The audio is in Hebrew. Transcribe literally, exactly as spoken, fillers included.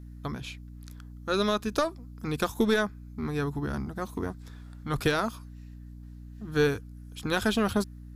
חמש. ואז אמרתי, טוב, אני אקח קובייה. מגיע בקובייה, אני לוקח קובייה. לוקח, ושנייה אחרי שאני מכנס